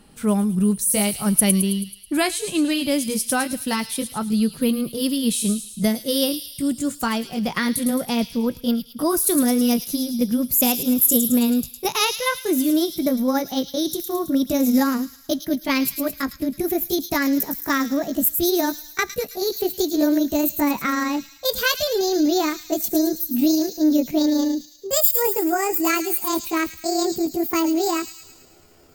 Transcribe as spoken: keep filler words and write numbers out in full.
Prom Group said on Sunday. Russian invaders destroyed the flagship of the Ukrainian aviation, the A N two twenty-five, at the Antonov Airport in Gostomel near Kyiv, the group said in a statement. The aircraft was unique to the world at eighty-four meters long. It could transport up to two hundred fifty tons of cargo at a speed of up to eight hundred fifty kilometers per hour. It had the name Ria, which means dream in Ukrainian. This was the world's largest aircraft, A N two twenty-five Ria,